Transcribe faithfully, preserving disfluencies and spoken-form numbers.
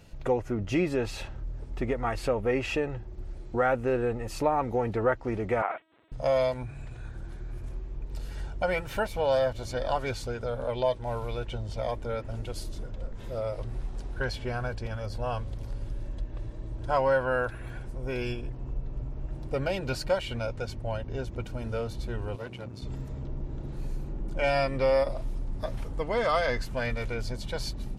go through Jesus to get my salvation rather than Islam going directly to God? Um, I mean, first of all, I have to say, obviously, there are a lot more religions out there than just uh, Christianity and Islam. However, the the main discussion at this point is between those two religions. And uh, the way I explain it is it's just